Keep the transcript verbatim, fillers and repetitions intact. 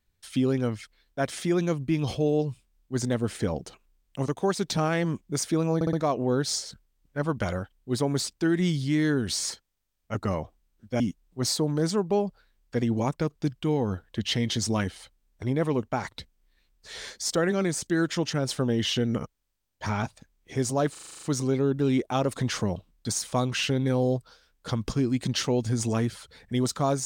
feeling of that feeling of being whole was never filled. Over the course of time, this feeling only got worse, never better. It was almost thirty years ago that he was so miserable that he walked out the door to change his life, and he never looked back. Starting on his spiritual transformation path, his life was literally out of control. Dysfunctional, completely controlled his life, and he was caused